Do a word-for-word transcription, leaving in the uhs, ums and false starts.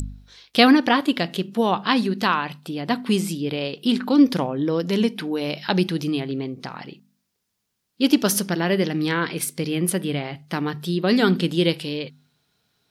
che è una pratica che può aiutarti ad acquisire il controllo delle tue abitudini alimentari. Io ti posso parlare della mia esperienza diretta, ma ti voglio anche dire che